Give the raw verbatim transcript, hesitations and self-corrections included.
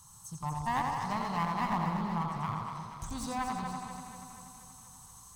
C'est pour ça que l'année dernière, en deux mille vingt et un, plusieurs